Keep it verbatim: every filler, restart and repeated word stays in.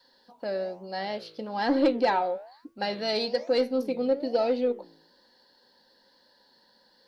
Né? Acho que não é legal. Mas aí depois no segundo episódio